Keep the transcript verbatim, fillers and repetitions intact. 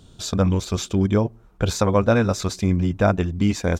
del nostro studio per salvaguardare la sostenibilità del business